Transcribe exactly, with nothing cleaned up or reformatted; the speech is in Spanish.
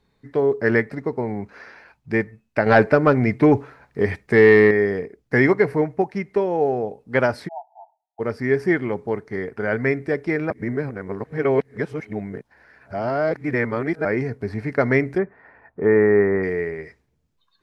eléctrico con, de tan alta magnitud. Este, te digo que fue un poquito gracioso, por así decirlo, porque realmente aquí en la pymes, pero eso es un me- ah, Guinea, específicamente, eh,